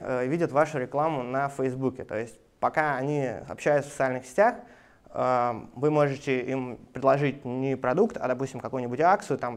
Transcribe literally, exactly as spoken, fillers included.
э, видят вашу рекламу на Фейсбуке. То есть пока они общаются в социальных сетях, э, вы можете им предложить не продукт, а, допустим, какую-нибудь акцию, там,